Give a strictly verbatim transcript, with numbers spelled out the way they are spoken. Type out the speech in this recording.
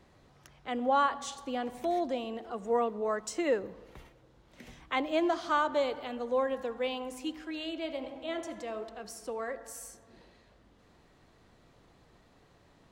and watched the unfolding of World War Two. And in The Hobbit and The Lord of the Rings, he created an antidote of sorts